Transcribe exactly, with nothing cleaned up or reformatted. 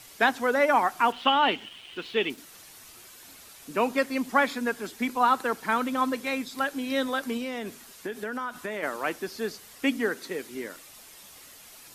That's where they are, outside the city. Don't get the impression that there's people out there pounding on the gates, let me in, let me in. They're not there, right? This is figurative here.